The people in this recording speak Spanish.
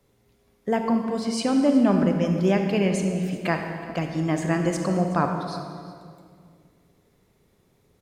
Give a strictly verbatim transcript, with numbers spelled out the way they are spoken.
La composición del nombre vendría a querer significar gallinas grandes como pavos.